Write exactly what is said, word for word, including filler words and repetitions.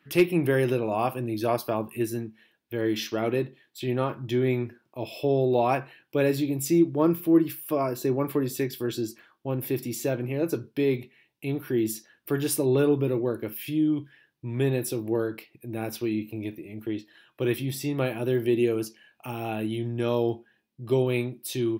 taking very little off, and the exhaust valve isn't very shrouded, so you're not doing a whole lot. But as you can see, one forty-five, say one forty-six versus one fifty-seven here, that's a big increase for just a little bit of work, a few minutes of work, and that's where you can get the increase. But if you've seen my other videos, uh, you know going to